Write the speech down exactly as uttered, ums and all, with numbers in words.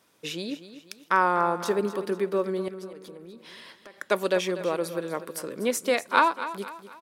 a dřevěný potrubí bylo vyměněno za letinový, tak ta voda, že byla rozvedena po celém městě a díky